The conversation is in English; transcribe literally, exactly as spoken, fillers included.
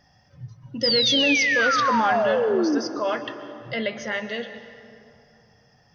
The regiment's first commander was the Scot Alexander